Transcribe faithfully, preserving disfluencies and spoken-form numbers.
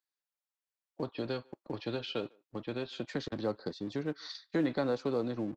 我觉得我觉得是我觉得是确实比较可行。就是就是你刚才说的那种